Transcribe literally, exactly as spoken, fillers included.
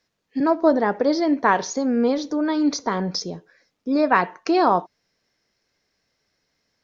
No podrà presentar-se més d'una instància, llevat que opti